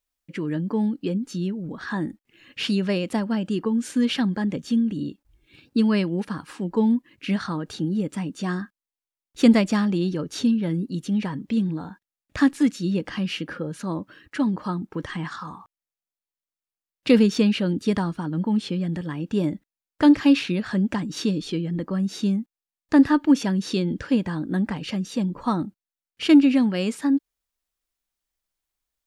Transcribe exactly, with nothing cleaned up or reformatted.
主人公原籍武汉，是一位在外地公司上班的经理，因为无法复工，只好停业在家。现在家里有亲人已经染病了，他自己也开始咳嗽，状况不太好。这位先生接到法轮功学员的来电，刚开始很感谢学员的关心，但他不相信退党能改善现况，甚至认为三